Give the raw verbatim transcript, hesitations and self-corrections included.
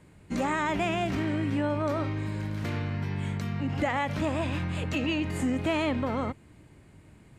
やれるよ、だっていつでも